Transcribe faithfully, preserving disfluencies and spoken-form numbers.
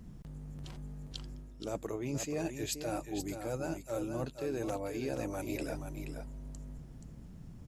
La provincia está ubicada al norte de la bahía de Manila.